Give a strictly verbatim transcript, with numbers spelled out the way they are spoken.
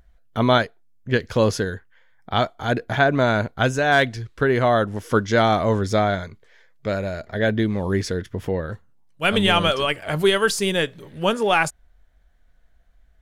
I might get closer. I I had my I zagged pretty hard for Ja over Zion, but uh, I got to do more research before. Wembanyama, like, have we ever seen it? When's the last